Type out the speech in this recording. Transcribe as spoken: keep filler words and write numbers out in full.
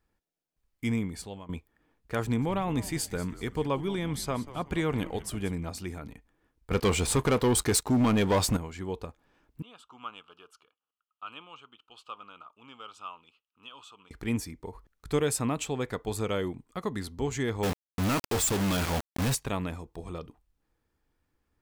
Inými slovami, každý morálny systém je podľa Williamsa a priorne odsúdený na zlyhanie, pretože sokratovské skúmanie vlastného života nie je skúmanie vedecké a nemôže byť postavené na univerzálnych, neosobných princípoch, ktoré sa na človeka pozerajú akoby z Božieho, nadosobného, nestranného pohľadu.